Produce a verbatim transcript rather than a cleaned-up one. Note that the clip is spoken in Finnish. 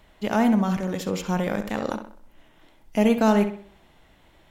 ja aina mahdollisuus harjoitella. Erika oli